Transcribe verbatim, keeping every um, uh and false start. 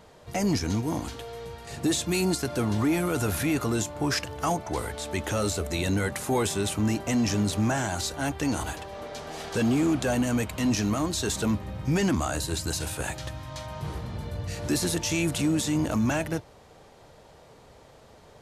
engine won't. This means that the rear of the vehicle is pushed outwards because of the inert forces from the engine's mass acting on it. The new dynamic engine mount system minimizes this effect. This is achieved using a magnet